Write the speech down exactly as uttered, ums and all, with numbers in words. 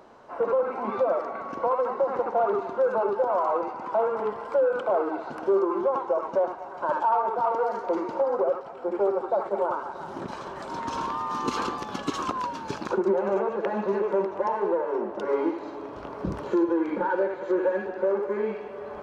Supporting third, following second place, Dribble Guy, only third place, Julie Rock Doctor, and Al Valiente pulled up before the second lap. Could we have a representative from Volvo, please, to the paddock to present the trophy?